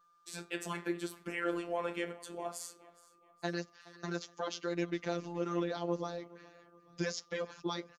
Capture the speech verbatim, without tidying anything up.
It's like they just barely want to give it to us. And it's, and it's frustrating because literally I was like, this feels like